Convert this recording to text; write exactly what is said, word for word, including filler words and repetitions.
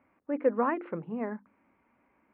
We could ride from here.